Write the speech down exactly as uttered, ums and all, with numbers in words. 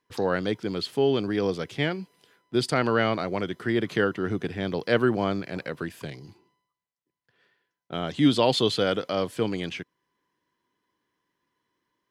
Therefore, I make them as full and real as I can. This time around, I wanted to create a character who could handle everyone and everything. Uh, Hughes also said of filming in Chicago,